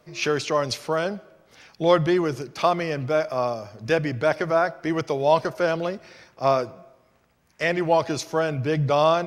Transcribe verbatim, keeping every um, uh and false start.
Sherry Straughan's friend. Lord, be with Tommy and Be uh, Debbie Beckovac. Be with the Wonka family. Uh, Andy Wonka's friend, Big Don.